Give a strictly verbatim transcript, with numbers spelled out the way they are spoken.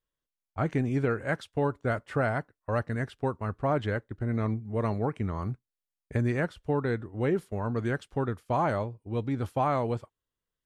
I can either export that track or I can export my project, depending on what I'm working on. And the exported waveform or the exported file will be the file with